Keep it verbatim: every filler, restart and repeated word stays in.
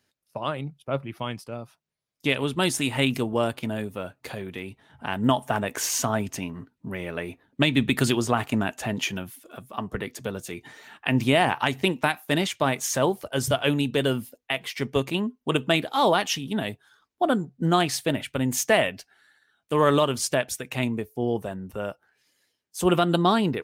fine. It's perfectly fine stuff. Yeah, it was mostly Hager working over Cody, and not that exciting, really. Maybe because it was lacking that tension of, of unpredictability. And yeah, I think that finish by itself, as the only bit of extra booking, would have made, oh, actually, you know, what a nice finish. But instead, there were a lot of steps that came before then that sort of undermined it.